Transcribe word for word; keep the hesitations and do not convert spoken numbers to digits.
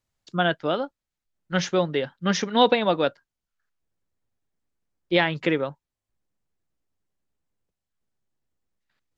Semana toda. Não choveu um dia. Não, chove... não apanhei uma gota. E é incrível.